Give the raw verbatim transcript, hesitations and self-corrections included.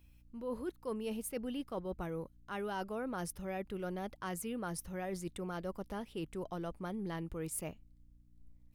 বহুত কমি আহিছে বুলি ক'ব পাৰোঁ আৰু আগৰ মাছ ধৰাৰ তুলনাত আজিৰ মাছ ধৰাৰ যিটো মাদকতা সেইটো অলপমান ম্লান পৰিছে